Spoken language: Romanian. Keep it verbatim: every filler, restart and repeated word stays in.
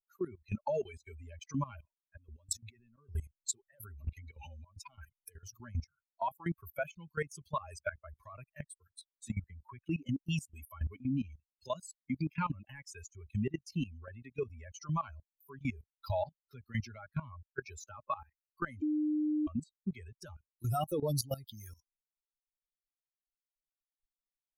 Crew can always go the extra mile, and the ones who get in early so everyone can go home on time. There's Grainger, offering professional-grade supplies backed by product experts so you can quickly and easily find what you need. Plus, you can count on access to a committed team ready to go the extra mile for you. Call, click Grainger dot com, or just stop by. Grainger, ones who get it done. Without the ones like you.